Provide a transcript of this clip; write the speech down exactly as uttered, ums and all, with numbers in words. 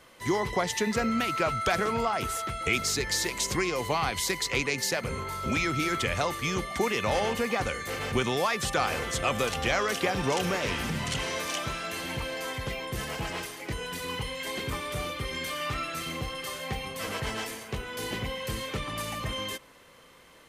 your questions and make a better life. eight six six, three oh five, six eight eight seven. We're here to help you put it all together with Lifestyles of the Derek and Romaine.